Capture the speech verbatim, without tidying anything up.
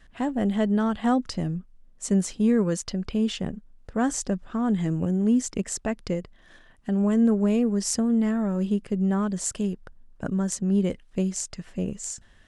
Heaven had not helped him, since here was temptation thrust upon him when least expected, and when the way was so narrow he could not escape, but must meet it face to face.